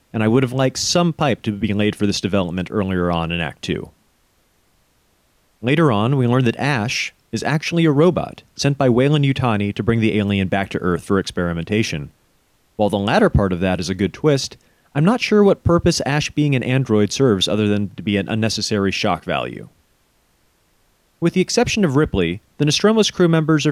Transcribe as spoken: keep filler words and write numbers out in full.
and I would have liked some pipe to be laid for this development earlier on in Act two. Later on, we learn that Ash is actually a robot sent by Weyland-Yutani to bring the alien back to Earth for experimentation. While the latter part of that is a good twist, I'm not sure what purpose Ash being an android serves other than to be an unnecessary shock value. With the exception of Ripley, the Nostromo's crew members are